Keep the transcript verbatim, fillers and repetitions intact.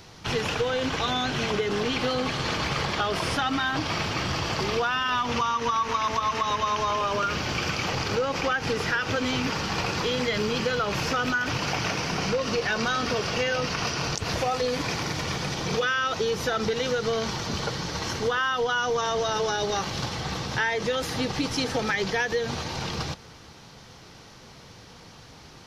What is going on in the middle of summer? Wow, wow, wow, wow, wow, wow, wow, wow, wow. Look what is happening in the middle of summer. Look the amount of hail falling. Wow, it's unbelievable. Wow, wow, wow, wow, wow, wow. I just feel pity for my garden.